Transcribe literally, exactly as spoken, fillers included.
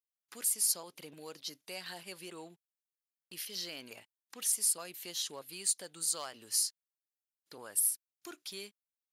Por si só o tremor de terra revirou Ifigênia, por si só e fechou a vista dos olhos. Toas, por quê?